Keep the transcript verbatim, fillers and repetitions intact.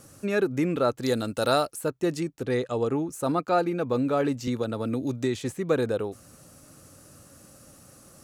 Engineer ದಿನ್ ರಾತ್ರಿಯ ನಂತರ, ಸತ್ಯಜೀತ್ ರೇ ಅವರು ಸಮಕಾಲೀನ ಬಂಗಾಳಿ ಜೀವನವನ್ನು ಉದ್ದೇಶಿಸಿ ಬರೆದರು.